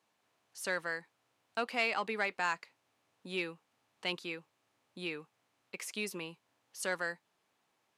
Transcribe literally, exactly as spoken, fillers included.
Server. Okay, I'll be right back. You. Thank you. You. Excuse me. Server.